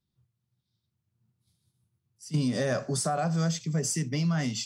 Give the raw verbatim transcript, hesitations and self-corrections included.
Sim, é, o Saraiva eu acho que vai ser bem mais